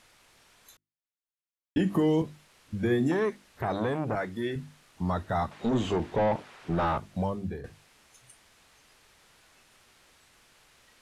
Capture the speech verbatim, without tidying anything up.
Iko, denye kalenda gị maka nzukọ na Monday.